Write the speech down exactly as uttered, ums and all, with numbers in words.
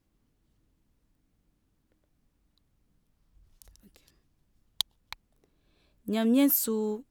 Nyam nyen su